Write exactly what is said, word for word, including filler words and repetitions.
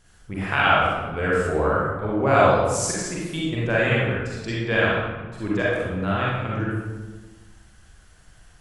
We have, therefore, a well sixty feet in diameter to dig down to a depth of nine hundred